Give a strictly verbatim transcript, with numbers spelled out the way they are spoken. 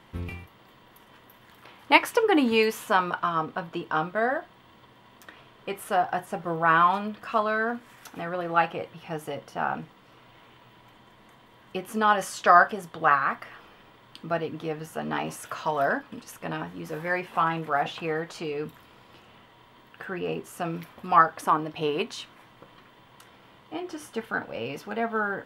Next, I'm going to use some um, of the umber. It's a, it's a brown color, and I really like it because it um, it's not as stark as black, but it gives a nice color. I'm just going to use a very fine brush here to create some marks on the page in just different ways, whatever